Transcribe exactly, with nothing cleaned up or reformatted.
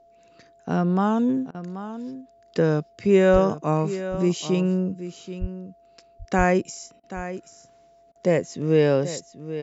Among among the pair of wishing wishing tides tides that will